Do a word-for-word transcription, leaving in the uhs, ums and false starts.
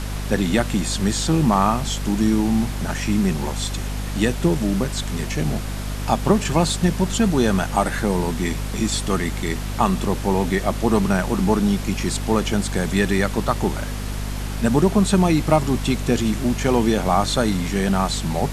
Tedy jaký smysl má studium naší minulosti? Je to vůbec k něčemu? A proč vlastně potřebujeme archeology, historiky, antropology a podobné odborníky či společenské vědy jako takové? Nebo dokonce mají pravdu ti, kteří účelově hlásají, že je nás moc